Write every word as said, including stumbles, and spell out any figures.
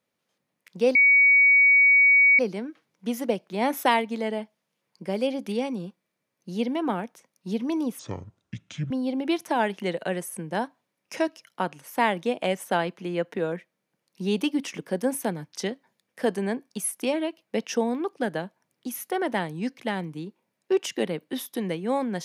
Gelelim bizi bekleyen sergilere. Galeri Diani, yirmi Mart - yirmi Nisan iki bin yirmi bir tarihleri arasında Kök adlı sergi ev sahipliği yapıyor. Yedi güçlü kadın sanatçı, kadının isteyerek ve çoğunlukla da istemeden yüklendiği üç görev üstünde yoğunlaşan